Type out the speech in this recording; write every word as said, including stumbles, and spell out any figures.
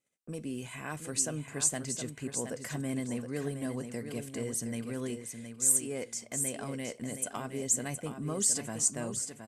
maybe half maybe or some half percentage or some of people percentage that come in and they really know what their gift is and they really see it and they own it and it's obvious. And I think most of us, though,